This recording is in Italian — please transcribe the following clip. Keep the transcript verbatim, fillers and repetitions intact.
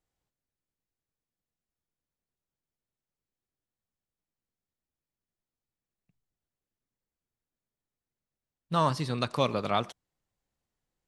No, sì, sono d'accordo, tra l'altro.